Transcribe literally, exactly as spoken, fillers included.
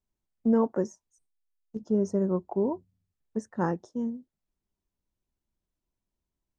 No, pues, si quieres ser Goku, pues cada quien.